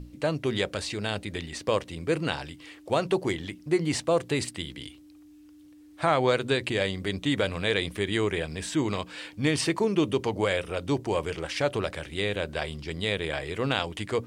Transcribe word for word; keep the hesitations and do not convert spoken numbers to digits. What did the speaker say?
tanto gli appassionati degli sport invernali quanto quelli degli sport estivi. Howard, che a inventiva non era inferiore a nessuno, nel secondo dopoguerra, dopo aver lasciato la carriera da ingegnere aeronautico,